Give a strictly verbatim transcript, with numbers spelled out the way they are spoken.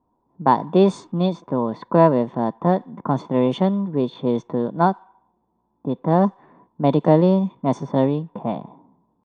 But this needs to square with a third consideration, which is to not deter medically necessary care.